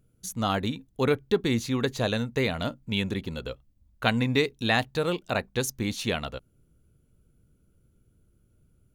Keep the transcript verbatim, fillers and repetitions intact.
നാഡി ഒരൊറ്റ പേശിയുടെ ചലനത്തെയാണ് നിയന്ത്രിക്കുന്നത്, കണ്ണിന്റെ ലാറ്ററൽ റെക്ടസ് പേശിയാണത്.